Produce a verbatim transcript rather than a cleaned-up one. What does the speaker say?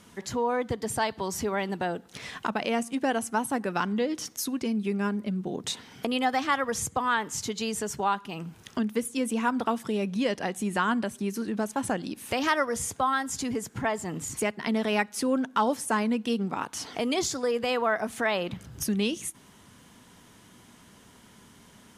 toward the disciples who were in the boat. Aber er ist über das Wasser gewandelt zu den Jüngern im Boot. And you know, they had a response to Jesus walking. Und wisst ihr, sie haben darauf reagiert, als sie sahen, dass Jesus übers Wasser lief. They had a response to his presence. Sie hatten eine Reaktion auf seine Gegenwart. Initially, they were afraid. Zunächst